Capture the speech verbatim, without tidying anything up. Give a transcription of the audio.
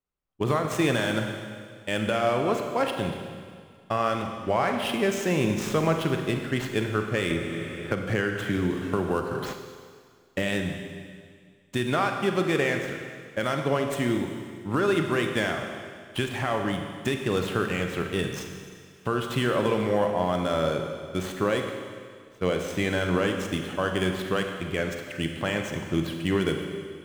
was on C N N and uh, was questioned on why she has seen so much of an increase in her pay compared to her workers, and did not give a good answer. And I'm going to really break down just how ridiculous her answer is. First, here a little more on uh, the strike. So as C N N writes, the targeted strike against tree plants includes fewer than